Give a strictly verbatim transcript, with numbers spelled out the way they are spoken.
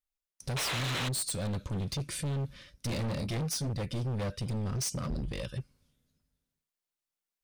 Das würde uns zu einer Politik führen, die eine Ergänzung der gegenwärtigen Maßnahmen wäre.